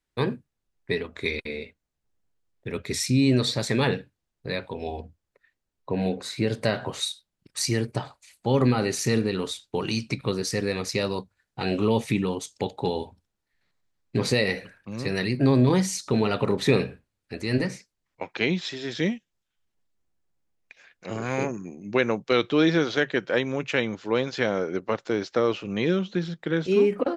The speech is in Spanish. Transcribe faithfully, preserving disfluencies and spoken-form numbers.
¿no? Pero que, pero que sí nos hace mal. O sea, como, como cierta, cos- cierta forma de ser de los políticos, de ser demasiado anglófilos, poco, no sé, si Mm, anali- no, no es como la corrupción, ¿entiendes? ok, sí, sí, sí. Ah, Ujú. bueno, pero tú dices, o sea, que hay mucha influencia de parte de Estados Unidos, dices, ¿crees Y tú?